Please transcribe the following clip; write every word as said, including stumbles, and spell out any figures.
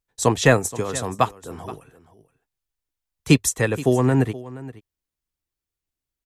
som tjänstgör som vattenhål. Tipstelefonen ringer.